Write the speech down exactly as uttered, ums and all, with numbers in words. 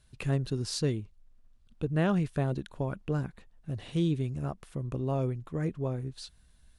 He came to the sea, but now he found it quite black and heaving up from below in great waves.